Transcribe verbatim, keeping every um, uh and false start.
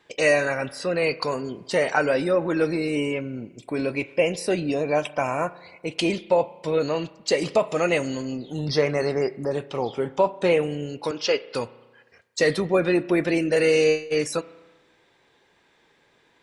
Era una canzone con, cioè, allora io quello che, quello che penso io in realtà è che il pop non, cioè, il pop non è un, un genere ve- vero e proprio, il pop è un concetto, cioè tu puoi, pre- puoi prendere, so-